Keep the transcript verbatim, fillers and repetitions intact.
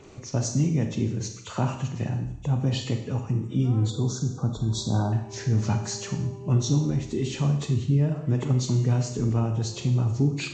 als was Negatives betrachtet werden. Dabei steckt auch in ihnen so viel Potenzial für Wachstum. Und so möchte ich heute hier mit unserem Gast über das Thema Wut